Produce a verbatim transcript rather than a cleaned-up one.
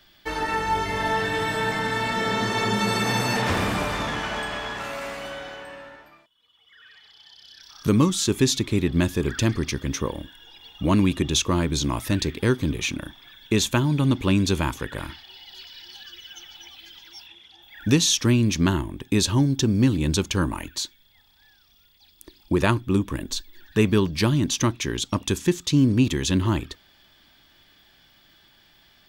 The most sophisticated method of temperature control, one we could describe as an authentic air conditioner, is found on the plains of Africa. This strange mound is home to millions of termites. Without blueprints, they build giant structures up to fifteen meters in height.